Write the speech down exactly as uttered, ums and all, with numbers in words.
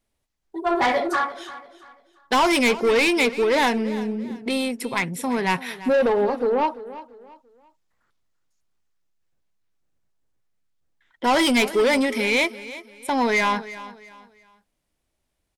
Không có trái vẫn thật. Đó thì ngày cuối ngày cuối là đi chụp ảnh xong rồi là mua đồ các thứ đó. Đó thì ngày cuối là như thế. Xong rồi à,